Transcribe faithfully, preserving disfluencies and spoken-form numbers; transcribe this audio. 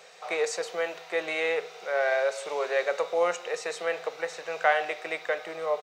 कि असेसमेंट के लिए शुरू हो जाएगा। तो post assessment complete kindly click continue